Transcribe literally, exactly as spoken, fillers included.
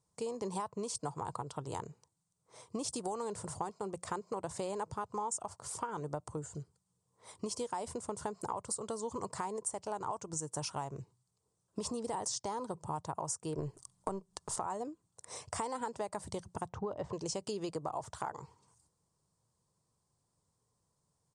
gehen, den Herd nicht nochmal kontrollieren. Nicht die Wohnungen von Freunden und Bekannten oder Ferienappartements auf Gefahren überprüfen. Nicht die Reifen von fremden Autos untersuchen und keine Zettel an Autobesitzer schreiben. Mich nie wieder als Sternreporter ausgeben. Und vor allem keine Handwerker für die Reparatur öffentlicher Gehwege beauftragen.